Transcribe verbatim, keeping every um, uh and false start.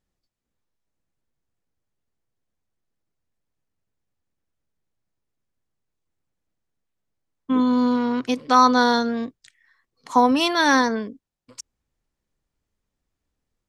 음, 일단은 범인은